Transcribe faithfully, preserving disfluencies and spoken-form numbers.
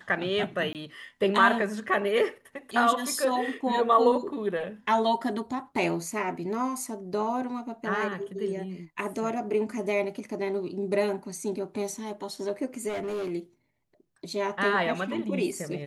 caneta e tem Ah, marcas de caneta e eu tal, já fica sou um vira uma pouco loucura. a louca do papel, sabe? Nossa, adoro uma Ah, que papelaria, delícia. adoro abrir um caderno, aquele caderno em branco, assim, que eu penso, ah, eu posso fazer o que eu quiser nele. Já tenho Ah, é uma paixão por delícia isso. mesmo.